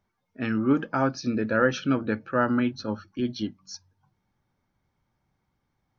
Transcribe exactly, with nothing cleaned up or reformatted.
and rode out in the direction of the pyramids of Egypt.